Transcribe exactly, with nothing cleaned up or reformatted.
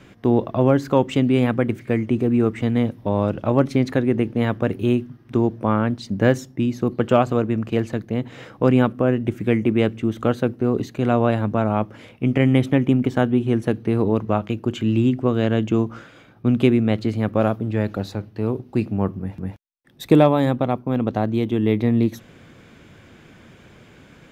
तो आवर्स का ऑप्शन भी है, यहाँ पर डिफ़िकल्टी का भी ऑप्शन है और आवर चेंज करके देखते हैं। यहाँ पर एक दो पाँच दस बीस और पचास आवर भी हम खेल सकते हैं और यहाँ पर डिफ़िकल्टी भी आप चूज़ कर सकते हो। इसके अलावा यहाँ पर आप इंटरनेशनल टीम के साथ भी खेल सकते हो और बाकी कुछ लीग वगैरह जो उनके भी मैचेस यहाँ पर आप इंजॉय कर सकते हो क्विक मोड में। इसके अलावा यहाँ पर आपको मैंने बता दिया जो लेजेंड लीग्स